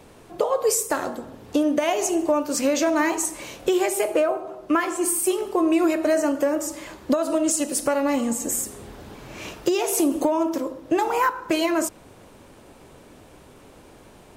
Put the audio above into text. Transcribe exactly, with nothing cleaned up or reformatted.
todo o estado em dez encontros regionais e recebeu mais de cinco mil representantes dos municípios paranaenses. E esse encontro não é apenas